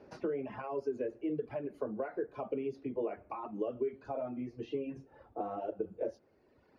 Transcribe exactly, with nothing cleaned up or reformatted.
mastering houses as independent from record companies. People like Bob Ludwig cut on these machines. Uh, the, as